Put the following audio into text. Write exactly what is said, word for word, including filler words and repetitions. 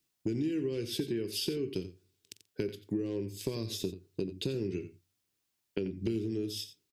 The nearby city of Ceuta had grown faster than Tanger, and business